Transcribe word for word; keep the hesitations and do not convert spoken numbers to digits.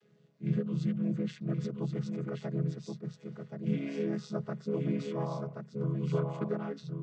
e reduzindo investimentos do setor pesquisa e esses ataques não vêm só dos órgãos federais.